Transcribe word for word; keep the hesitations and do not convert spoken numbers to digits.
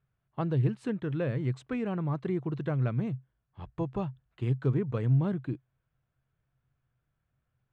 அந்த ஹெல்த் சென்டர்ல எக்ஸ்பயர் ஆன மாத்திரைய கொடுத்துட்டாங்களாமே, அப்பப்பா கேட்கவே பயமா இருக்கு.